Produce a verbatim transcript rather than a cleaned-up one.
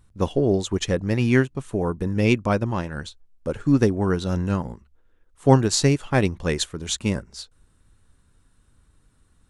the holes, which had many years before been made by the miners, but who they were is unknown, formed a safe hiding place for their skins.